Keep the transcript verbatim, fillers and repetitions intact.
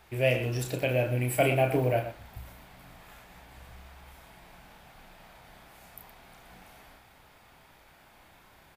livello, giusto per darvi un'infarinatura.